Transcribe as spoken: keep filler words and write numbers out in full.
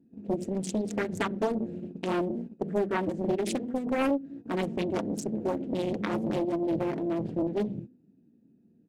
continuously. For example, um, the program is a leadership program, and I think it will support me as a young leader in my community.